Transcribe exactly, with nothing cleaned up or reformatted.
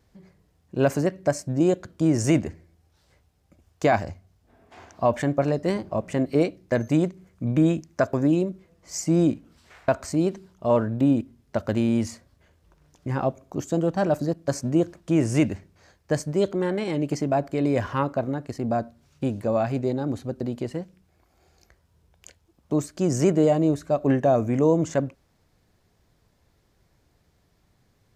लफ्ज़ तस्दीक की ज़िद क्या है? ऑप्शन पढ़ लेते हैं। ऑप्शन ए तरदीद, बी तक़वीम, सी तक़सीद और डी तक़रीज़। यहाँ अब क्वेश्चन जो था लफ्ज़ तस्दीक की ज़िद, तस्दीक माने यानी किसी बात के लिए हाँ करना, किसी बात की गवाही देना मुस्बत तरीके से, तो उसकी ज़िद यानी उसका उल्टा विलोम शब्द